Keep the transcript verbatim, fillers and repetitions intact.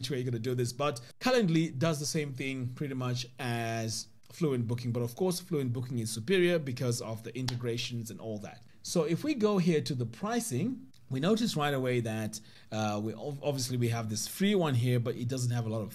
way you're going to do this, but Calendly does the same thing pretty much as Fluent Booking, but of course Fluent Booking is superior because of the integrations and all that. So if we go here to the pricing, we notice right away that uh, we obviously we have this free one here, but it doesn't have a lot of